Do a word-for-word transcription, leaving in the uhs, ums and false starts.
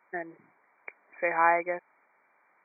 and say hi, I guess.